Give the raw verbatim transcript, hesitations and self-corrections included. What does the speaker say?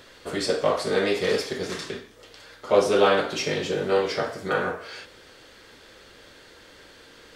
Reset box in any case, because it, it causes the lineup to change in a non-attractive manner.